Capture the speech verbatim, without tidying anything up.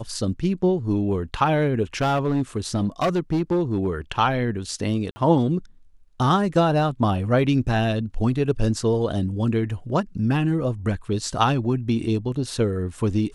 some people who were tired of traveling, for some other people who were tired of staying at home, I got out my writing pad, pointed a pencil, and wondered what manner of breakfast I would be able to serve for the